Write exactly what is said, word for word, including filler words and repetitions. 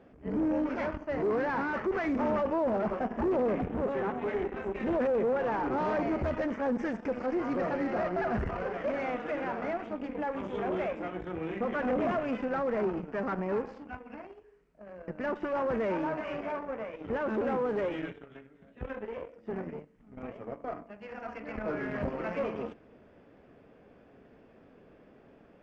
Kumain mo mo. Voilà. Ah, il est pas en français, que traduit, il est pas libre. Eh, pegameu, so qui plaui su laurei. So que no plaui su laurei, pegameu. Plau su laurei. Plau su laurei. Sur le blé. Non, ça va pas. Ça dit que c'était